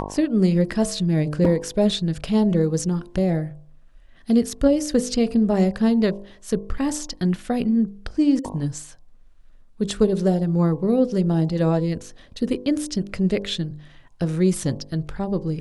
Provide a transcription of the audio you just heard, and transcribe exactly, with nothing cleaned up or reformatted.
Certainly her customary clear expression of candor was not there, and its place was taken by a kind of suppressed and frightened pleasedness, which would have led a more worldly-minded audience to the instant conviction of recent and probably